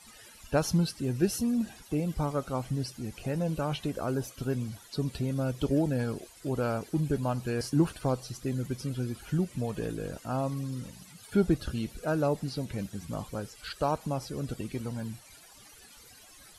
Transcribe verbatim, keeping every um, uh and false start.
Das müsst ihr wissen, den Paragraph müsst ihr kennen, da steht alles drin zum Thema Drohne oder unbemannte Luftfahrtsysteme bzw. Flugmodelle, ähm, für Betrieb, Erlaubnis und Kenntnisnachweis, Startmasse und Regelungen.